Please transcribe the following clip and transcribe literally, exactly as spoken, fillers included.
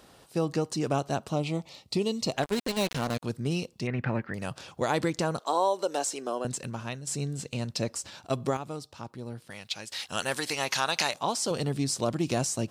Feel guilty about that pleasure? Tune in to Everything Iconic with me, Danny Pellegrino, where I break down all the messy moments and behind-the-scenes antics of Bravo's popular franchise. On Everything Iconic, I also interview celebrity guests like